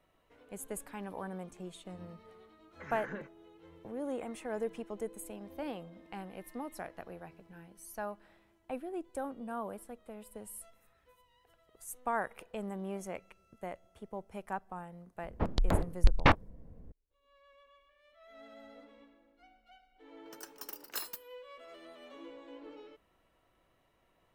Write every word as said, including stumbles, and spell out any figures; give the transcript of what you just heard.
It's this kind of ornamentation, but really I'm sure other people did the same thing, and it's Mozart that we recognize. So I really don't know. It's like there's this spark in the music that people pick up on but is invisible.